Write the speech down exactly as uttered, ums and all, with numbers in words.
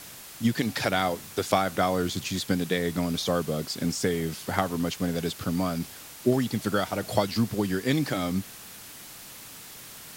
you can cut out the five dollars that you spend a day going to Starbucks and save however much money that is per month, or you can figure out how to quadruple your income